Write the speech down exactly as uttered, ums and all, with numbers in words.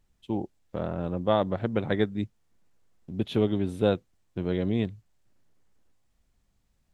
سوق. فانا ب- بحب الحاجات دي. البيتش باجي بالذات بيبقى جميل.